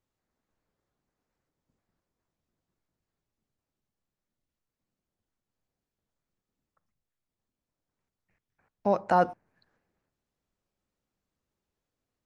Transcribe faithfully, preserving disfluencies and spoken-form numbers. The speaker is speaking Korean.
어, 나